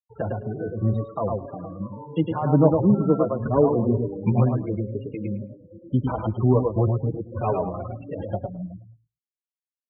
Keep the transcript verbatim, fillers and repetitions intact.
Dat is niet het oude. Ik habe noch nie so etwas Trauriges wie meine Geschichte gesehen. Die Partitur wurde mit Trauer erstattet.